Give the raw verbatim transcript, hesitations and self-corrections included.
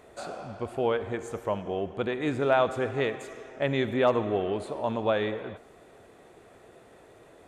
before it hits the front wall, but it is allowed to hit any of the other walls on the way.